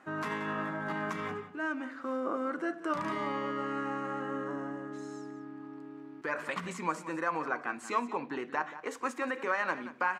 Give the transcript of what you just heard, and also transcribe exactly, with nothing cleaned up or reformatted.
la mejor de todas. Perfectísimo, así tendríamos la canción completa. Es cuestión de que vayan a mi página